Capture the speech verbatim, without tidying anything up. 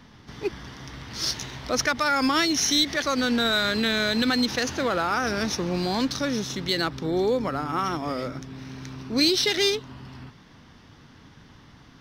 Parce qu'apparemment ici personne ne, ne, ne manifeste, voilà, je vous montre, je suis bien à Pau, voilà. Euh... Oui chérie?